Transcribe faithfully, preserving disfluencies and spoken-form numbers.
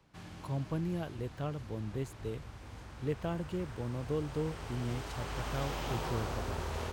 ᱠᱳᱢᱯᱟᱱᱤᱭᱟᱜ ᱞᱮᱛᱟᱲ ᱵᱚᱱᱫᱮᱡ ᱛᱮ ᱞᱮᱛᱟᱲ ᱜᱮ ᱵᱚᱱᱚᱫᱚᱞ ᱫᱚ ᱤᱧᱮ ᱪᱷᱟᱴᱯᱟᱴᱟᱣ ᱟᱹᱭᱠᱟᱹᱣ ᱟᱠᱟᱫᱟ ᱾